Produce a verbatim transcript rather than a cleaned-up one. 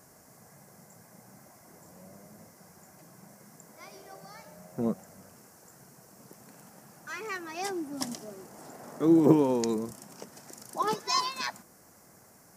Dad, you know what? What? I have my own boom boom. Ooh. Why is that?